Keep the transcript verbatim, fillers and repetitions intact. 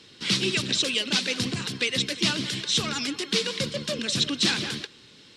Y yo que soy el rapper, un rapper especial, solamente pido que te pongas a escuchar.